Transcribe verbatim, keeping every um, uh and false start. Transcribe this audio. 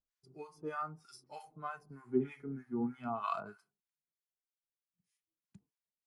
des Ozeans ist oftmals nur wenige Millionen Jahre alt.